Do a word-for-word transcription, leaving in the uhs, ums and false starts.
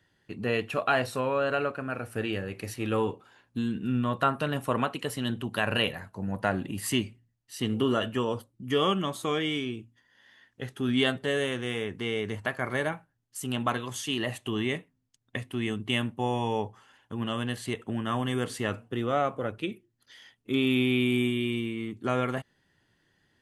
De hecho, a eso era lo que me refería, de que si lo, no tanto en la informática, sino en tu carrera como tal. Y sí, sin duda, yo, yo no soy estudiante de, de, de, de esta carrera, sin embargo, sí la estudié. Estudié un tiempo en una universi- una universidad privada por aquí. Y la verdad